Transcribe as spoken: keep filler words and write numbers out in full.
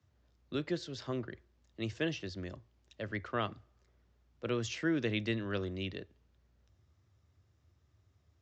Lucas was hungry, and he finished his meal, every crumb, but it was true that he didn't really need it.